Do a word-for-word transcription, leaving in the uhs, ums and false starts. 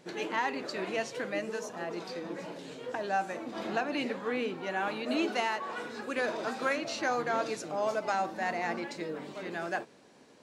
The attitude, he has tremendous attitude. I love it. Love it in the breed, you know. You need that. With a, a great show dog is all about that attitude, you know. That